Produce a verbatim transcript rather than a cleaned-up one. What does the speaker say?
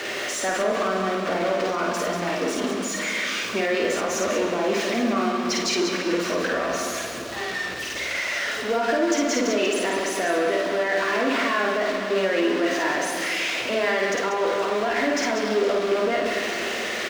several online bridal blogs and magazines. Mary is also a wife and mom to two beautiful girls. Welcome to today's episode where I have Mary with us, and I'll, I'll let her tell you a little bit